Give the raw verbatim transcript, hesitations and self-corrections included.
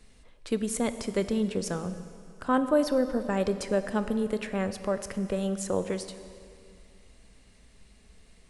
To be sent to the danger zone, convoys were provided to accompany the transports conveying soldiers to